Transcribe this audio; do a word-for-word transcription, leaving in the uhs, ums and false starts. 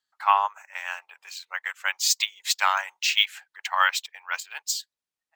com, and this is my good friend Steve Stein, chief guitarist in residence.